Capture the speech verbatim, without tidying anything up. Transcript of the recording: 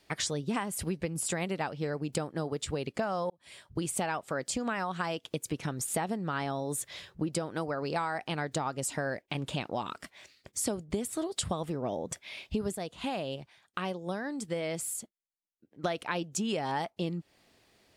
actually, yes, we've been stranded out here. We don't know which way to go. We set out for a two mile hike. It's become seven miles. We don't know where we are. And our dog is hurt and can't walk. So this little twelve year old, he was like, hey, I learned this like idea in